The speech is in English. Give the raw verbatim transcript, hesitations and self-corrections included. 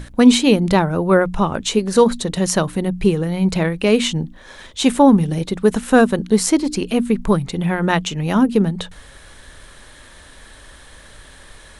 When she and Darrow were apart, she exhausted herself in appeal and interrogation. She formulated with a fervent lucidity every point in her imaginary argument.